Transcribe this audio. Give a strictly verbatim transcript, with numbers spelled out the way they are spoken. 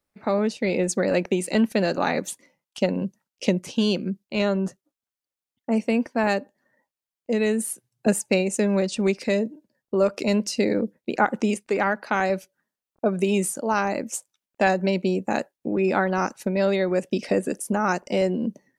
Poetry is where like these infinite lives can can team. And I think that it is a space in which we could look into the art, these the archive of these lives that maybe that we are not familiar with because it's not in